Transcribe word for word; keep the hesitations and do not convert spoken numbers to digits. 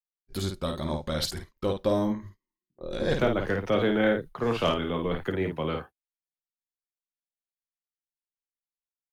sitten aika nopeasti. Tota, ei tällä kertaa siinä ei Grosjeanilla ollut ehkä niin paljon